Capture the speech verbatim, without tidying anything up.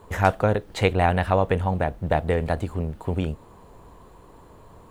ครับก็เช็คแล้วนะครับว่าเป็นห้องแบบแบบเดิมตามที่คุณคุณผู้หญิง